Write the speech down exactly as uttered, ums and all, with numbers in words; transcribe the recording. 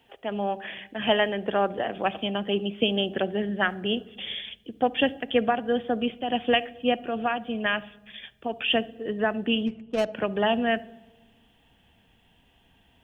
temu na Heleny drodze, właśnie na tej misyjnej drodze w Zambii. I poprzez takie bardzo osobiste refleksje prowadzi nas poprzez zambijskie problemy,